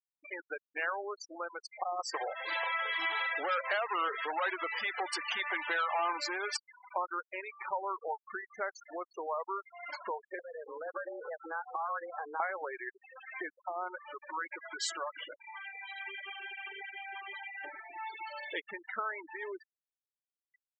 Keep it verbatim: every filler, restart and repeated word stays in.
in the narrowest limits possible, wherever the right of the people to keep and bear arms is, under any color or pretext whatsoever, prohibited liberty, if not already annihilated, is on the brink of destruction. A concurring view is